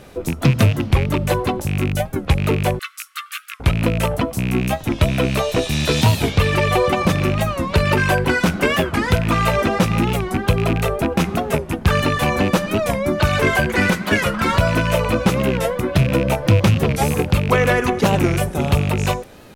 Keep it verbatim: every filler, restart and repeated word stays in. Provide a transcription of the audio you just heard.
When I look at the stars,